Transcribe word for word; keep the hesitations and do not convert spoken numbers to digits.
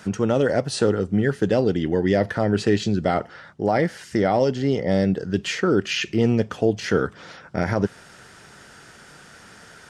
to another episode of Mere Fidelity, where we have conversations about life, theology, and the church in the culture. Uh, how the